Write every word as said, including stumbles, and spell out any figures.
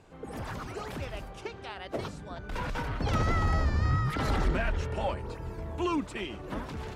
You'll get a kick out of this one. Match point. Blue team.